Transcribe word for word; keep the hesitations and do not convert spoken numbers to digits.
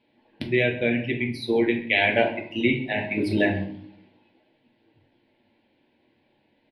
They are currently being sold in Canada, Italy, and New Zealand.